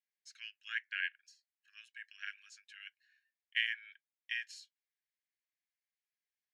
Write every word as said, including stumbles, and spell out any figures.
It's called Black Diamonds, for those people who haven't listened to it. And it's